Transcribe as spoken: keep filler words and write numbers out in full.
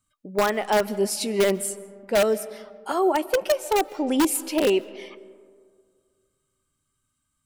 One of the students goes, "Oh, I think I saw police tape."